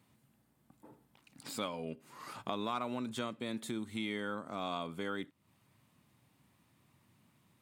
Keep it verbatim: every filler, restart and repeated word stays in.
So a lot I want to jump into here. Uh, very